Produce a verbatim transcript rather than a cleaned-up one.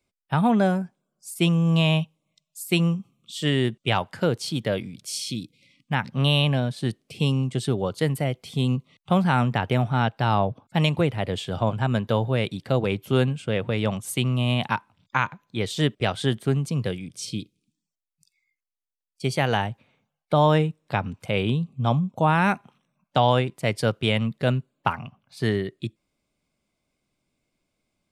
然后呢，心耶，心是表客气的语气，那耶呢是听，就是我正在听。通常打电话到饭店柜台的时候，他们都会以客为尊，所以会用心耶啊啊，也是表示尊敬的语氣。接下來 tôi cảm thấy nóng quá， tôi 在這邊跟綁是一